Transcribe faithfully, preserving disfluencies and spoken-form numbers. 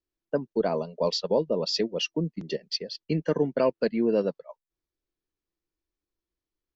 temporal en qualsevol de les seues contingències interromprà el període de prova.